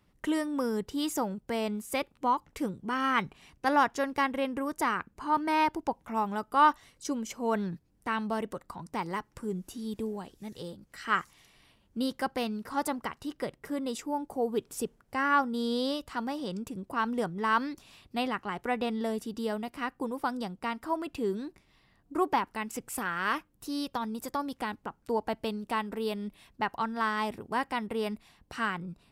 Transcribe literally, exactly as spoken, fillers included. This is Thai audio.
เครื่องมือที่ส่งเป็นเซตบ็อกซ์ถึงบ้านตลอดจนการเรียนรู้จากพ่อแม่ผู้ปกครองแล้วก็ชุมชนตามบริบทของแต่ละพื้นที่ด้วยนั่นเองค่ะนี่ก็เป็นข้อจำกัดที่เกิดขึ้นในช่วงโควิด สิบเก้า นี้ทำให้เห็นถึงความเหลื่อมล้ำในหลากหลายประเด็นเลยทีเดียวนะคะคุณผู้ฟังอย่างการเข้าไม่ถึงรูปแบบการศึกษาที่ตอนนี้จะต้องมีการปรับตัวไปเป็นการเรียนแบบออนไลน์หรือว่าการเรียนผ่าน